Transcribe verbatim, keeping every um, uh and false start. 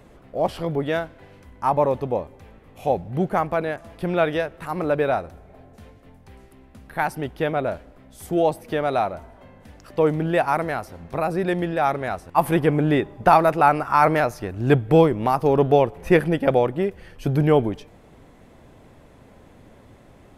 oshiq bo'lgan обороти bor. Xo'p, bu kompaniya kimlarga ta'minlab beradi? Kosmik kemalar, suvosti kemalari, Xitoy milliy armiyasi, Braziliya milliy armiyasi, Afrika milliy davlatlarining armiyasiga libboy motori bor, texnika borki, shu dunyo bo'yicha